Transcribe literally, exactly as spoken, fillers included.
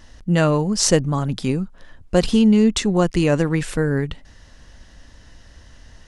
"No," said Montague, but he knew to what the other referred.